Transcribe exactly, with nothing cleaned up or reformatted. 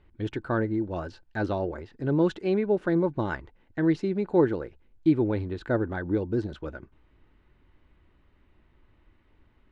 Mister Carnegie was, as always, in a most amiable frame of mind, and received me cordially, even when he discovered my real business with him.